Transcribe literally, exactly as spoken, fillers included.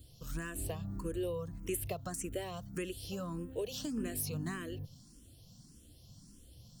raza, color, discapacidad, religión, origen nacional,